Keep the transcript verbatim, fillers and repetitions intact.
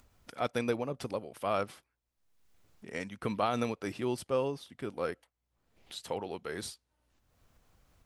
I think they went up to level five. And you combine them with the heal spells, you could like just total a base.